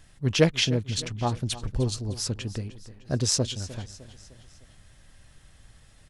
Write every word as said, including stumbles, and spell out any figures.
rejection of Mister Boffin's proposal of such a date, and to such an effect.